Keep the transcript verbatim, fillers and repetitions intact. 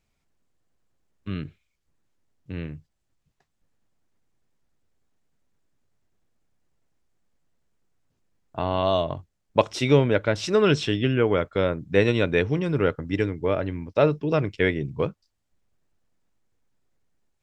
음, 음, 아, 막 지금 약간 신혼을 즐기려고 약간 내년이나 내후년으로 약간 미루는 거야? 아니면 뭐 따로 또 다른 계획이 있는 거야?